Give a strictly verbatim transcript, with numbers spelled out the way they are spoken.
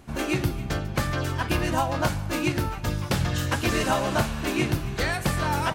for you. I give it all up for you. I give it all up for you.